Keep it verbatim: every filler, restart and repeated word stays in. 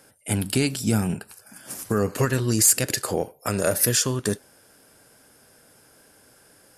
and Gig Young were reportedly skeptical on the official de-